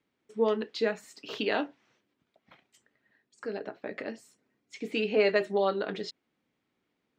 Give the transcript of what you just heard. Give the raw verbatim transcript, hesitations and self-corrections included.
one just here. Just gonna let that focus. So you can see here there's one, I'm just